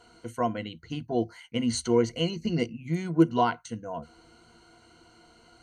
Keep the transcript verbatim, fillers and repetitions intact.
from, any people, any stories, anything that you would like to know.